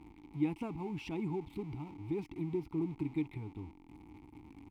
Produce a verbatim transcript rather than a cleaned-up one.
याचा भाऊ Shai Hope सुद्धा वेस्ट इंडीजकडून क्रिकेट खेळतो.